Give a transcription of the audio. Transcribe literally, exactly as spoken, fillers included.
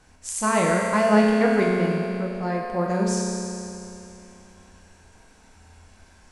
"Sire, I like everything," replied Porthos.